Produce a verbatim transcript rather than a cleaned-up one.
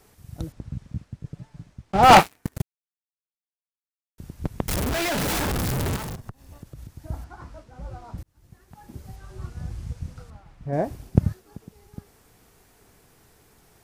हाँ है